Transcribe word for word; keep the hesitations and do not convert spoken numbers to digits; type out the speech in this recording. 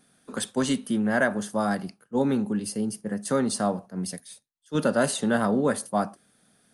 Kas positiivne ärevus vajalik loomingulise inspiratsiooni saavutamiseks, suudad asju näha uuest vaatest.